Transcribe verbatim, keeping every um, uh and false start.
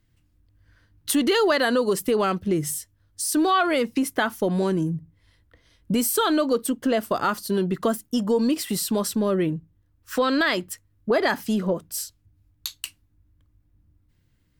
Today weather no go stay one place. Small rain fit start for morning. The sun no go too clear for afternoon because e go mix with small small rain. For night, weather fit hot.